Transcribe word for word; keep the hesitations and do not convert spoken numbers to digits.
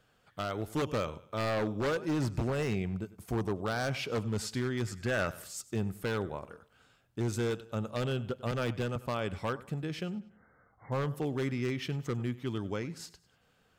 All right, well, Flippo, uh, what is blamed for the rash of mysterious deaths in Fairwater? Is it an un- unidentified heart condition, harmful radiation from nuclear waste,